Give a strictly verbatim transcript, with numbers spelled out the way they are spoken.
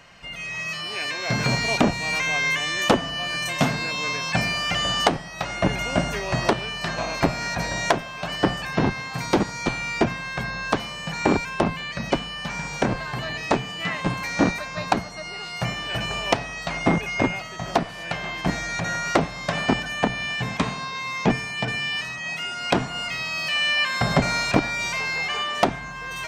Не, ну как, это просто барабаны, но у них барабаны в том числе были. Они ждут его, но эти барабаны.